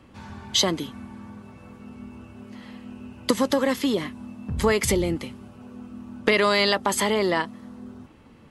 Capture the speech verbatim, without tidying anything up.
Shanti, tu fotografía fue excelente, pero en la pasarela